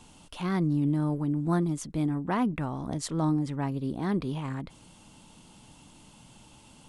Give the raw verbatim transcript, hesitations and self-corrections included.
Can you know when one has been a rag doll as long as Raggedy Andy had?